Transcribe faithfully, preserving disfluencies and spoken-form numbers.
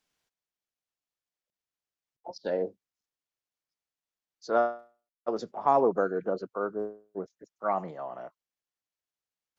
I'll say. So that, that was Apollo Burger does a burger with pastrami on it.